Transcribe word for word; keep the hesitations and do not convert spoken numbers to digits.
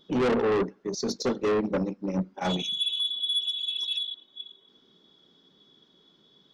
year old, his sister gave him the nickname Ali.